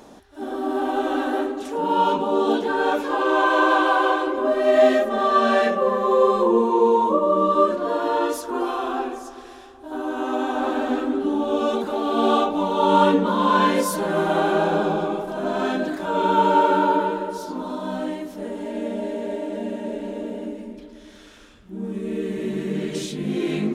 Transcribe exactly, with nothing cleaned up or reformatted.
Wishing